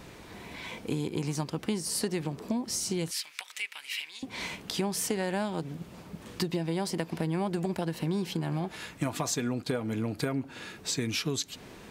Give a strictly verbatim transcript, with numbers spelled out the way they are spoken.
Et, et les entreprises se développeront si elles sont portées par des familles qui ont ces valeurs de bienveillance et d'accompagnement, de bons pères de famille finalement. Et enfin c'est le long terme, et le long terme c'est une chose qui